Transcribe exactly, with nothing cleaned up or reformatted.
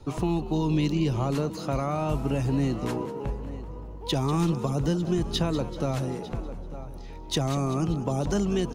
जुल्फों को मेरी हालत ख़राब रहने दो। चांद बादल में अच्छा लगता है, चांद बादल में